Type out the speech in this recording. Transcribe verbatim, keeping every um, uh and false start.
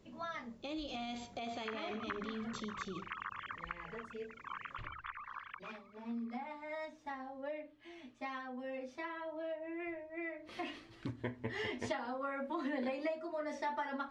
Pick one. N E S S I M M U T T. Yeah, that's it. La la la, shower, shower, shower. Shower po. Laylay ko muna siya para ma